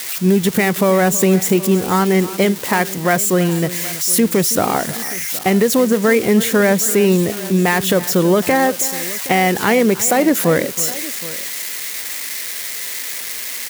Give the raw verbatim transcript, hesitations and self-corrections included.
New Japan Pro Wrestling taking on an Impact Wrestling superstar. And this was a very interesting matchup to look at, and I am excited for it.